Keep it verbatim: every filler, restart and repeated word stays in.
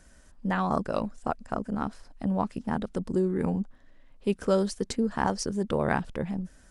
Now I'll go, thought Kalganov, and walking out of the blue room, he closed the two halves of the door after him.